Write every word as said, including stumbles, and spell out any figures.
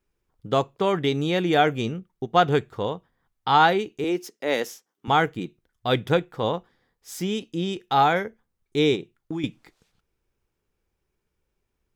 doctor Daniel Yergin, উপাধ্যক্ষ, I H S market, অধ্যক্ষ, চি ই আৰ এ week